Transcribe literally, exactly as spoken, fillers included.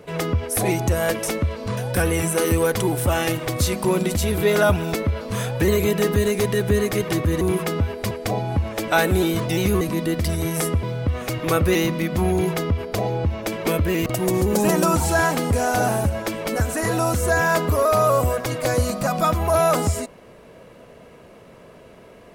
Sweetheart, Kaleza you are too fine. Chikondi chivelamu. Beregede, beregede, beregede, beregede. I need you, beregede tease. My baby boo. My baby boo. Zelo sanga, na zelo sako. Tika ika pamosi.